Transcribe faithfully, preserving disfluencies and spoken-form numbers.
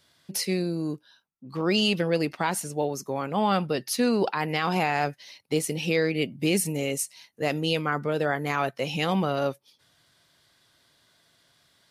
to grieve and really process what was going on. But two, I now have this inherited business that me and my brother are now at the helm of.